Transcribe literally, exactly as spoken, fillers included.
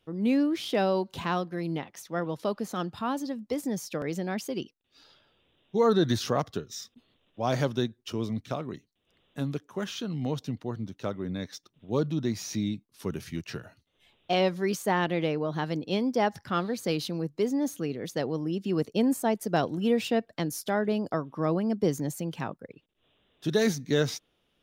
new show, Calgary Next, where we'll focus on positive business stories in our city. Who are the disruptors? Why have they chosen Calgary? And the question most important to Calgary Next, what do they see for the future? Every Saturday, we'll have an in-depth conversation with business leaders that will leave you with insights about leadership and starting or growing a business in Calgary. Today's guest